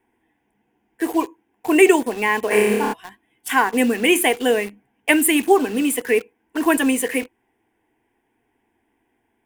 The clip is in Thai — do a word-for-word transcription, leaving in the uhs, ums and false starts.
คือคุณคุณได้ดูผลงานตัวเองหรือเปล่าคะฉากเนี่ยเหมือนไม่ได้เซตเลย เอ็ม ซี พูดเหมือนไม่มีสคริปต์มันควรจะมีสคริปต์